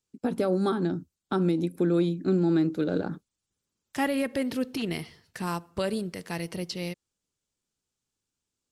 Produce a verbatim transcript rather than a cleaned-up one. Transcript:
partea umană a medicului în momentul ăla. Care e pentru tine, ca părinte care trece